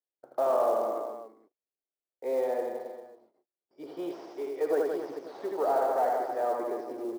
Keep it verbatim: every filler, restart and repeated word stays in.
Um, and he's, it, like, he's super out of practice now because he